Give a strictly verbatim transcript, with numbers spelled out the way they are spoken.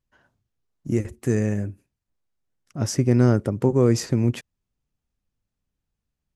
Y este, así que nada, tampoco hice mucho